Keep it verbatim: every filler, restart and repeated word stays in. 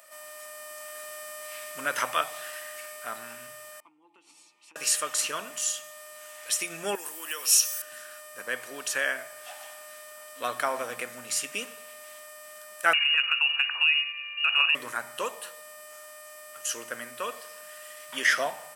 una etapa amb, amb moltes satisfaccions. Estic molt orgullós d'haver pogut ser l'alcalde d'aquest municipi. He donat tot, absolutament tot, i això